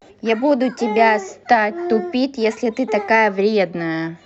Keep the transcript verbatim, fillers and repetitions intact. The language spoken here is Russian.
Я буду тебя стать тупит, если ты такая вредная.